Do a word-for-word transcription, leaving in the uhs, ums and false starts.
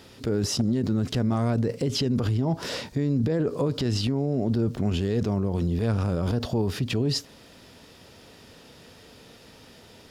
signé de notre camarade Étienne Briand. Une belle occasion de plonger dans leur univers rétro-futuriste.